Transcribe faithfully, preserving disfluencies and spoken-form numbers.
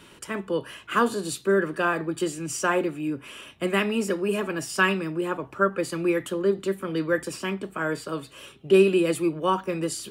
temple houses the Spirit of God, which is inside of you. And that means that we have an assignment, we have a purpose, and we are to live differently. We're to sanctify ourselves daily as we walk in this